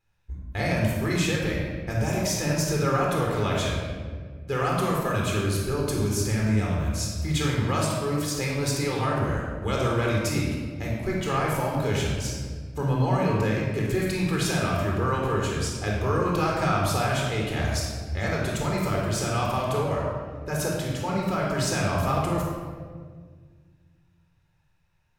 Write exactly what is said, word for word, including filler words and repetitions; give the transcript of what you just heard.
And free shipping, and that extends to their outdoor collection. Their outdoor furniture is built to withstand the elements, featuring rust-proof stainless steel hardware, weather-ready teak, and quick-dry foam cushions. For Memorial Day, get fifteen percent off your Burrow purchase at burrow dot com slash acast, and up to twenty-five percent off outdoor. That's up to twenty-five percent off outdoor